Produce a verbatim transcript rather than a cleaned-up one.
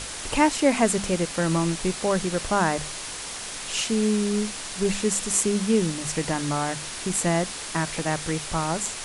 The cashier hesitated for a moment before he replied. "She wishes to see you, Mister Dunbar," he said, after that brief pause.